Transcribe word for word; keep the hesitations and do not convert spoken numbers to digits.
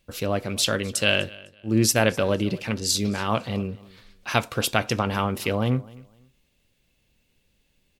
I feel like I'm starting to lose that ability to kind of zoom out and have perspective on how I'm feeling.